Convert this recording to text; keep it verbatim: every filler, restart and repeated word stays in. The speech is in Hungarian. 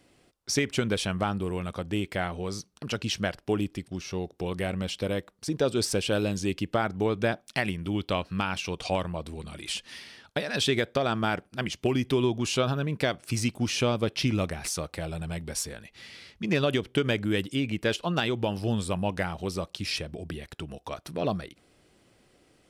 Szép csöndesen vándorolnak a dé ká-hoz, nem csak ismert politikusok, polgármesterek, szinte az összes ellenzéki pártból, de elindult a másod-harmad vonal is. A jelenséget talán már nem is politológussal, hanem inkább fizikussal vagy csillagásszal kellene megbeszélni. Minél nagyobb tömegű egy égitest, annál jobban vonzza magához a kisebb objektumokat. Valamelyik